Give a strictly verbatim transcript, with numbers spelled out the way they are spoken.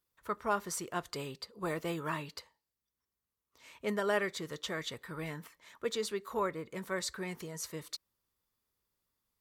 For Prophecy Update, where they write, in the letter to the church at Corinth, which is recorded in First Corinthians fifteen,